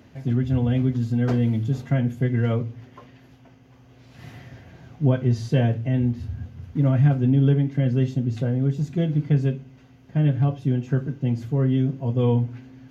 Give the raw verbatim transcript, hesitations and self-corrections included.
the original languages and everything, and just trying to figure out what is said. And you know, I have the New Living Translation beside me, which is good because it kind of helps you interpret things for you, although